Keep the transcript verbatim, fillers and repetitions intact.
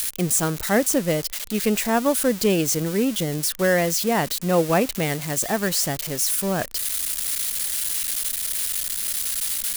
In some parts of it, you can travel for days in regions where as yet no white man has ever set his foot.